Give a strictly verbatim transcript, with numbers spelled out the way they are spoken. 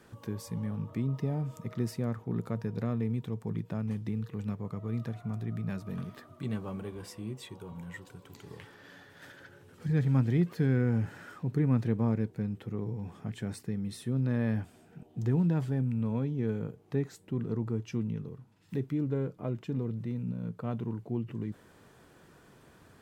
Simeon Pintea, eclesiarhul Catedralei Mitropolitane din Cluj-Napoca. Părinte Arhimandrit, bine ați venit! Bine v-am regăsit și Doamne ajută tuturor! Părinte Arhimandrit, o primă întrebare pentru această emisiune. De unde avem noi textul rugăciunilor, de pildă al celor din cadrul cultului?